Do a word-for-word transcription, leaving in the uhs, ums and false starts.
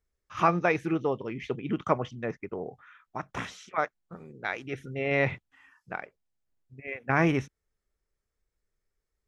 犯罪するぞとかいう人もいるかもしれないですけど、私は、うん、ないですね。ない。ね、ないです。